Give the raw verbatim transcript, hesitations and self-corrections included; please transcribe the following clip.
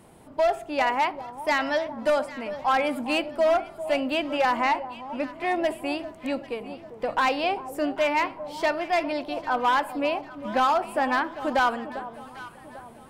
Compose किया है Samuel दोस्त ने और इस गीत को संगीत दिया है विक्टर मसीह यूके ने। तो आइए सुनते हैं शबीता गिल की आवाज में गाओ सना खुदावन की।